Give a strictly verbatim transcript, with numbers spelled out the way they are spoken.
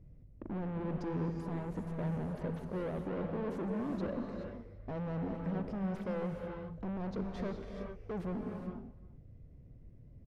when you do science experiments at school, I'd be like, well, this is magic. And then how can you say a magic trick isn't